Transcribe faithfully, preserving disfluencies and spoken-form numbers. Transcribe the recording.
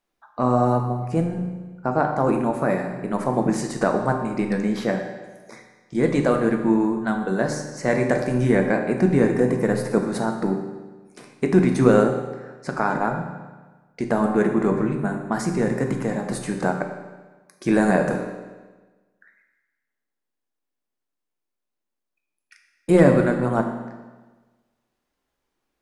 Eh, mungkin kakak tahu Innova ya, Innova mobil sejuta umat nih di Indonesia. Dia di tahun dua ribu enam belas seri tertinggi ya kak, itu di harga tiga ratus tiga puluh satu. Itu dijual sekarang di tahun dua ribu dua puluh lima masih di harga tiga ratus juta kak. Gila nggak tuh? Iya benar banget.